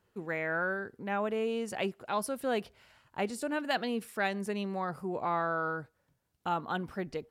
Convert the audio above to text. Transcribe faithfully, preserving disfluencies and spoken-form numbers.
rare nowadays. I also feel like I just don't have that many friends anymore who are um, unpredictable.